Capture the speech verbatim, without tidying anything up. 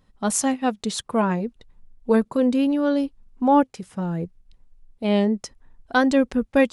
as I have described, were continually mortified and under perpetual